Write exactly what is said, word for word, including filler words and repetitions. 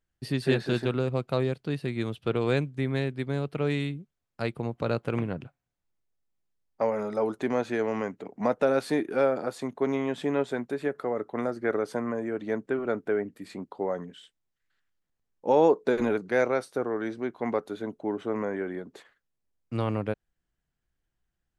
Sí, sí, Sí, sí, entonces sí. yo lo dejo acá abierto y seguimos. Pero ven, dime, dime otro y ahí como para terminarla. Ah, bueno, la última así de momento. Matar a, ci- a, a cinco niños inocentes y acabar con las guerras en Medio Oriente durante veinticinco años. O tener guerras, terrorismo y combates en curso en Medio Oriente. No, no,